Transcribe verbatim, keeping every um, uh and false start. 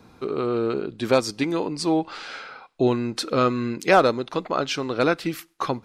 äh, diverse Dinge und so. Und ähm, ja, damit konnte man halt schon relativ komplett